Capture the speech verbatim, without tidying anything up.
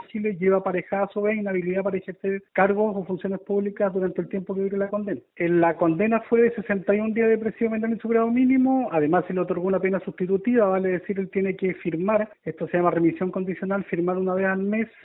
Chile lleva aparejada a su vez inhabilidad para ejercer cargos o funciones públicas durante el tiempo que dure la condena. La condena fue de sesenta y un días de presidio menor insuperado mínimo, además se le otorgó una pena sustitutiva, vale decir, él tiene que firmar, esto se llama remisión condicional, firmar una vez al mes